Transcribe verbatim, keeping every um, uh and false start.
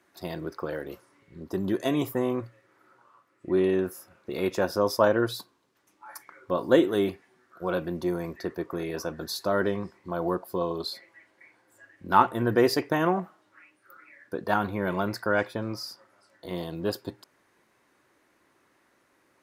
hand with clarity. It didn't do anything with the H S L sliders, but lately what I've been doing typically is I've been starting my workflows not in the basic panel, but down here in lens corrections, and this